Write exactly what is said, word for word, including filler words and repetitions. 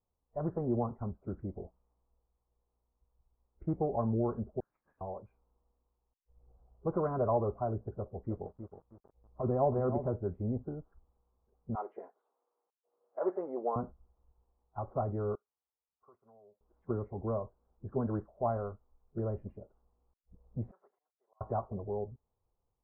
Everything you want comes through people. People are more important than knowledge. Look around at all those highly successful people. people. Are they all there because they're geniuses? Not a chance. Everything you want outside your personal spiritual growth is going to require relationships. You simply can't be locked out from the world